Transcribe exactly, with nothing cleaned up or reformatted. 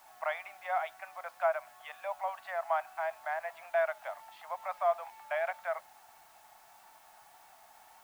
pride India icon പുരസ്കാരം yellow cloud chairman and managing director ശിവപ്രസാദും director